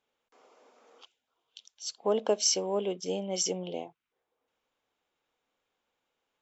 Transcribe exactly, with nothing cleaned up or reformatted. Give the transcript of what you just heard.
сколько всего людей на земле